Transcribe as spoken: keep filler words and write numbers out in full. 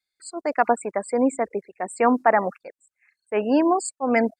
de capacitación y certificación para mujeres. Seguimos fomentando